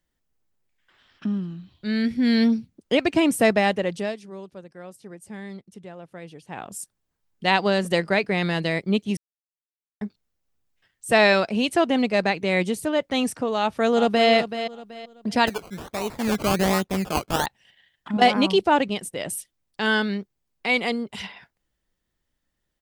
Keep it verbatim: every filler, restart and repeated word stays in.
Mm. Mm-hmm. It became so bad that a judge ruled for the girls to return to Della Frazier's house. That was their great-grandmother, Nikki's. So he told them to go back there just to let things cool off for a little, bit, a little bit, a little bit, and try to get some space from each other, things like that. But wow. Nikki fought against this. Um, and, and